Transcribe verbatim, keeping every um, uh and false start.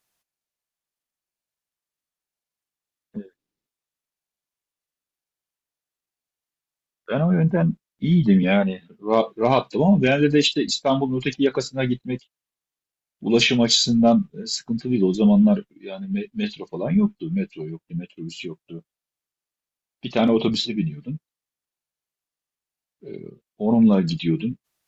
Evet. Ben o yönden iyiydim yani. Ra- rahattım ama genelde de işte İstanbul'un öteki yakasına gitmek ulaşım açısından e, sıkıntılıydı. O zamanlar yani me- metro falan yoktu. Metro yoktu, metrobüs yoktu. Bir tane otobüse biniyordun. E, Onunla gidiyordun.